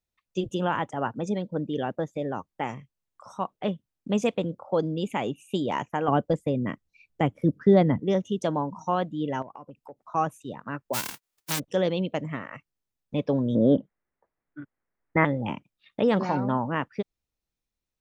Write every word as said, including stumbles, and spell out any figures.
จริงๆเราอาจจะแบบไม่ใช่เป็นคนดีร้อยเปอร์เซ็นต์หรอกแต่ข้อเอ้ยไม่ใช่เป็นคนนิสัยเสียซะร้อยเปอร์เซ็นต์อ่ะแต่คือเพื่อนอ่ะเลือกที่จะมองข้อดีเราเอาไปกลบข้อเสียมากกว่ามันก็เลยไม่มีปัญหาในตรงนี้นั่นแหละและอย่างของแล้วน้องอ่ะเพื่อน